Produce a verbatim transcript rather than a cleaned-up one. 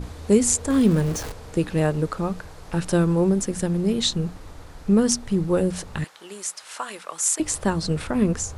"This diamond," declared Lecoq, after a moment's examination, "must be worth at least five or six thousand francs."